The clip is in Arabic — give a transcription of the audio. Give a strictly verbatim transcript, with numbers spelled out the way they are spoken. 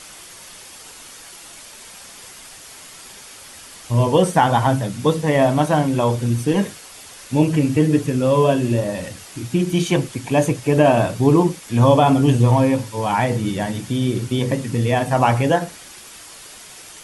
هو بص على حسب. بص هي مثلا لو في الصيف ممكن تلبس اللي هو ال... في تي شيرت كلاسيك كده بولو، اللي هو بقى ملوش زراير، هو عادي يعني، في في حته اللي هي سبعه كده.